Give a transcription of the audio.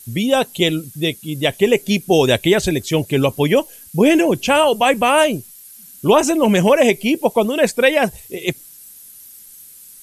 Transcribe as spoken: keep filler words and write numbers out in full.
vida que de, de aquel equipo o de aquella selección que lo apoyó, bueno, chao, bye bye. Lo hacen los mejores equipos cuando una estrella... Eh,